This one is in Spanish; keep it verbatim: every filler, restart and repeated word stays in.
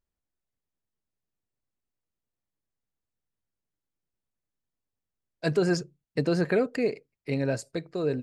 Entonces, entonces creo que en el aspecto del